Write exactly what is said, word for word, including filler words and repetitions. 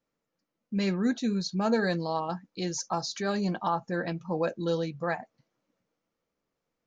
Mayrutu's mother-in-law is Australian author and poet Lily Brett.